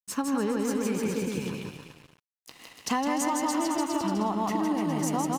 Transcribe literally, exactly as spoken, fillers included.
선물 소개해드릴게요. 자외선 청소년 방어 트루엔에서